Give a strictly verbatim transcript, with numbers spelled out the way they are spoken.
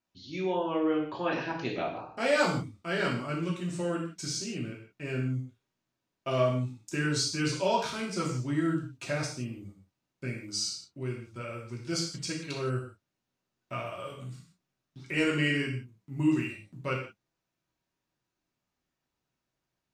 you are um, quite happy about that. I am. I am. I'm looking forward to seeing it. And um, there's there's all kinds of weird casting things with uh, with this particular uh, animated movie, but